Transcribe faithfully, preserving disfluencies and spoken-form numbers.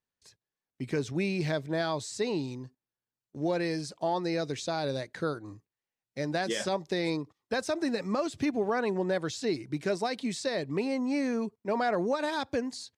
because we have now seen what is on the other side of that curtain. And that's yeah. something that's something that most people running will never see, because like you said, me and you, no matter what happens,